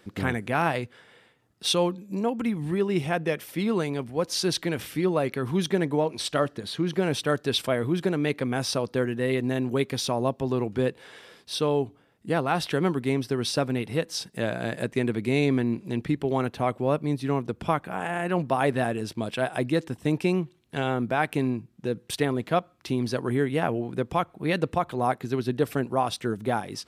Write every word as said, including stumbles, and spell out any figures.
kind of guy. So nobody really had that feeling of what's this going to feel like, or who's going to go out and start this? Who's going to start this fire? Who's going to make a mess out there today and then wake us all up a little bit? So, yeah, last year I remember games there were seven, eight hits uh, at the end of a game, and, and people want to talk, well, that means you don't have the puck. I, I don't buy that as much. I, I get the thinking. Um, back in the Stanley Cup teams that were here, yeah, well, the puck, we had the puck a lot because there was a different roster of guys.